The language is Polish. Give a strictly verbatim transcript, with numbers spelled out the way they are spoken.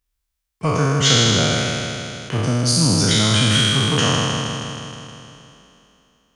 Znów zaczynał się wszystko od początku.